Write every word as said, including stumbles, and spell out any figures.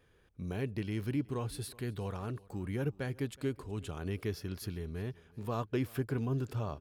میں delivery process کے دوران کورئیر پیکیج کے کھو جانے کے سلسلے میں واقعی فکر مند تھا۔